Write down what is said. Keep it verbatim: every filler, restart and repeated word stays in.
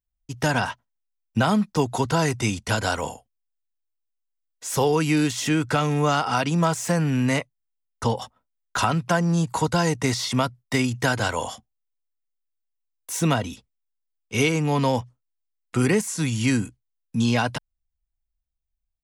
いたら何と答えていただろう。そういう習慣はありませんね、と簡単に答えてしまっていただろう。つまり、英語のブレスユーにあた